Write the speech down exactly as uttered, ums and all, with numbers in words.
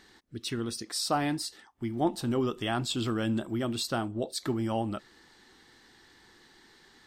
materialistic science. We want to know that the answers are in, that we understand what's going on.